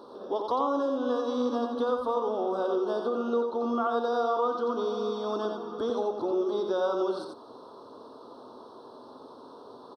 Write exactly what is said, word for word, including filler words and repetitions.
وقال الذين كفروا هل ندلكم على رجل ينبئكم إذا مزقتم